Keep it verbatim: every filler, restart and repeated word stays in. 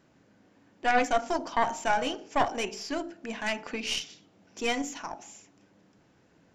There is a food court selling frog leg soup behind Christian's house.